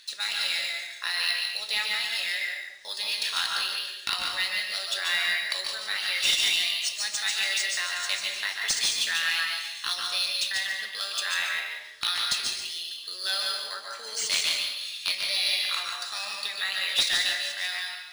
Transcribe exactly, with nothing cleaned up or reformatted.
to my hair. I pull down my hair, holding it tautly. I'll run the blow dryer over my hair strands. Once my hair is about seventy-five percent dry, I'll then turn the blow dryer onto the low or cool setting, and then I'll comb through my hair starting from